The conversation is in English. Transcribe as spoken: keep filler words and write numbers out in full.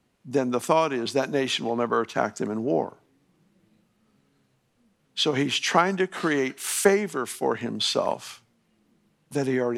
then the thought is that nation will never attack them in war. So he's trying to create favor for himself that he already